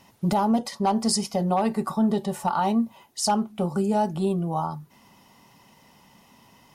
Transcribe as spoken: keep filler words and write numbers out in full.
Damit nannte sich der neu gegründete Verein Sampdoria Genua.